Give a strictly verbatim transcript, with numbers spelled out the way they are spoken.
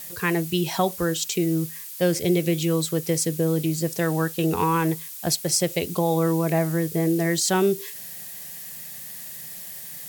kind of be helpers to those individuals with disabilities. If they're working on a specific goal or whatever, then there's some